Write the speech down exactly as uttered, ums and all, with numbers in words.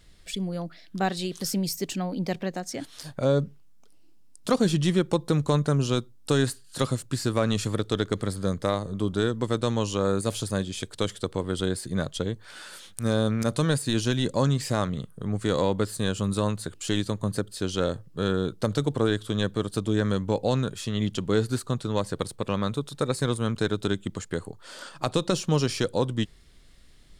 przyjmują bardziej pesymistyczną interpretację? E, trochę się dziwię pod tym kątem, że to jest trochę wpisywanie się w retorykę prezydenta Dudy, bo wiadomo, że zawsze znajdzie się ktoś, kto powie, że jest inaczej. E, natomiast jeżeli oni sami, mówię o obecnie rządzących, przyjęli tą koncepcję, że y, tamtego projektu nie procedujemy, bo on się nie liczy, bo jest dyskontynuacja prac parlamentu, to teraz nie rozumiem tej retoryki pośpiechu. A to też może się odbić